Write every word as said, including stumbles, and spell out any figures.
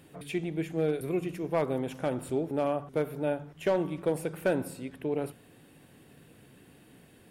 Chcielibyśmy zwrócić uwagę mieszkańców na pewne ciągi konsekwencji, które